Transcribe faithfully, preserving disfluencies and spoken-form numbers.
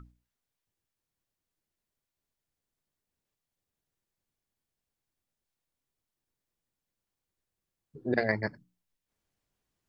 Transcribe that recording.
ยังไงฮะ